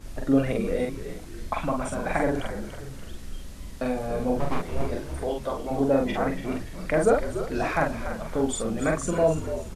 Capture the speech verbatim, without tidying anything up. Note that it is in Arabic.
هات لونها ايه، احمر مثلا، الحاجه دي الحاجه دي آه موجوده في اوضه، موجوده مش عارف ايه كذا، لحد ما توصل لماكسيموم